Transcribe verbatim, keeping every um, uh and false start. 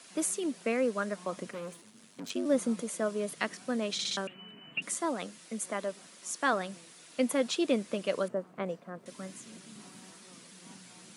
This seemed very wonderful to Grace, and she listened to Sylvia's explanation of excelling instead of spelling, and said she didn't think it was of any consequence.